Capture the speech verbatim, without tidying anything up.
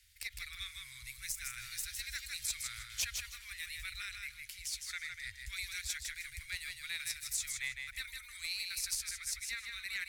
che parlavamo di questa, di questa attività qui, insomma, c'è avuto voglia di parlarne con chi sicuramente può aiutarci a capire un po' meglio qual è la situazione. Abbiamo con noi l'assessore Massimiliano Valeriani.